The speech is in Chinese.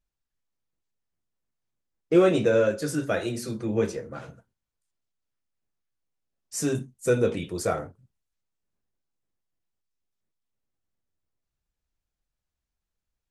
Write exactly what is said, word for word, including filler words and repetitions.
因为你的就是反应速度会减慢，是真的比不上。